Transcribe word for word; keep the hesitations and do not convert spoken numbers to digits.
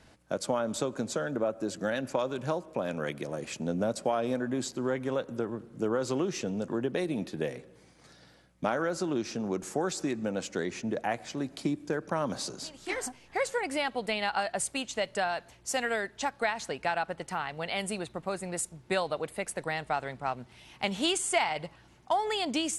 That's why I'm so concerned about this grandfathered health plan regulation, and that's why I introduced the, regula the, the resolution that we're debating today. My resolution would force the administration to actually keep their promises. Here's, here's for an example, Dana, a, a speech that uh, Senator Chuck Grassley got up at the time when Enzi was proposing this bill that would fix the grandfathering problem. And he said, only in D C